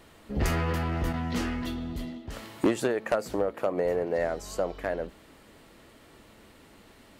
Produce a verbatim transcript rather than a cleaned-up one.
Usually a customer will come in and they have some kind of